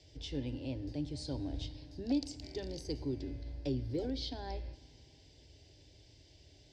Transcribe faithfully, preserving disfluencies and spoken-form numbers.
tuning in. Thank you so much. Meet Domise Kudu, a very shy